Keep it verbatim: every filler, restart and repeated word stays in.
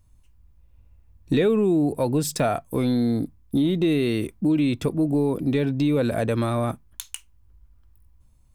Lewru Agusta un nyide ɓuri toɓugo nder diwaal adamawa.